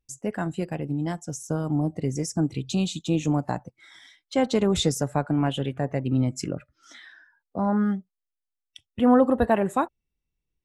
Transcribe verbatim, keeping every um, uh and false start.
este ca în fiecare dimineață să mă trezesc între cinci și cinci jumătate, ceea ce reușesc să fac în majoritatea dimineților. Um, primul lucru pe care îl fac